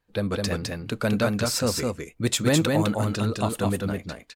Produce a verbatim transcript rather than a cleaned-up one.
September tenth to conduct a survey, which went on until after midnight.